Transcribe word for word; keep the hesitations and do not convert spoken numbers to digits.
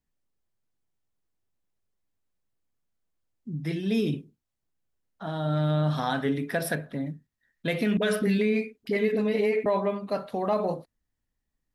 दिल्ली। आ, हाँ, दिल्ली कर सकते हैं, लेकिन बस दिल्ली के लिए तुम्हें एक प्रॉब्लम का थोड़ा बहुत